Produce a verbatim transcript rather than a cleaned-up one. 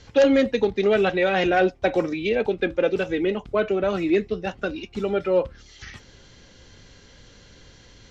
Actualmente continúan las nevadas en la alta cordillera con temperaturas de menos cuatro grados y vientos de hasta diez kilómetros